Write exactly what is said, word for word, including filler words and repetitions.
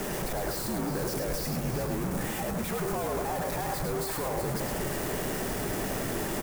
TaxSue, that's S C E W, and be sure to follow at TaxNotes for all things.